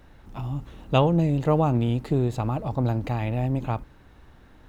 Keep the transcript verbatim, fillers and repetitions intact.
อ๋อแล้วในระหว่างนี้คือสามารถออกกำลังกายได้ไหมครับ